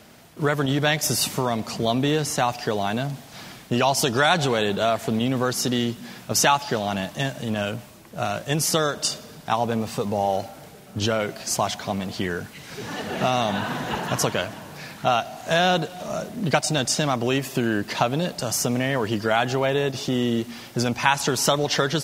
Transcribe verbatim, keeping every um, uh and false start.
Reverend Eubanks is from Columbia, South Carolina. He also graduated uh, from the University of South Carolina. In, you know, uh, insert Alabama football joke slash comment here. Um, that's okay. Uh, Ed, uh, you got to know Tim, I believe, through Covenant uh, Seminary, where he graduated. He has been pastor of several churches